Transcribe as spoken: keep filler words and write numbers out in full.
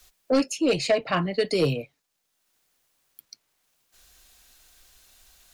Wyt ti eisiau paned o de?